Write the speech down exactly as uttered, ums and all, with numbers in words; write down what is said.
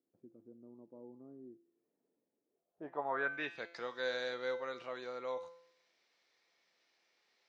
situación de uno para uno y... Y como bien dices, creo que veo por el rabillo del ojo